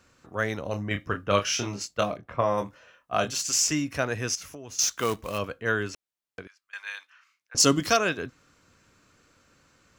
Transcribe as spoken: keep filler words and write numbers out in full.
rain on me productions dot com, uh, just to see kind of his full scope of areas that he's been in. And so we kind of